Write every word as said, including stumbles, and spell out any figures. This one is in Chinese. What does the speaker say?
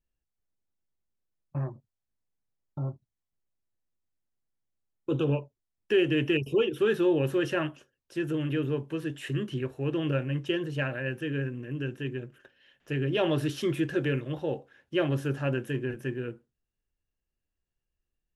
啊啊，不多。对对对，所以所以说我说像这种就是说不是群体活动的能坚持下来的这个人的这个这个，要么是兴趣特别浓厚，要么是他的这个这个